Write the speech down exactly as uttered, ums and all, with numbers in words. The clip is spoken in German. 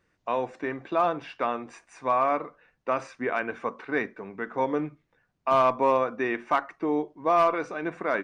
Auf dem Plan stand zwar, dass wir eine Vertretung bekommen, aber de facto war es eine Freiwilligkeit.